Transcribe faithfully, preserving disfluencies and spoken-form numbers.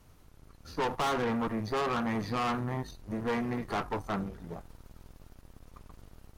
Suo padre morì giovane e Johannes divenne il capofamiglia.